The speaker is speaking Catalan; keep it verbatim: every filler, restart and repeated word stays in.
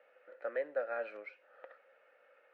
tractament de gasos.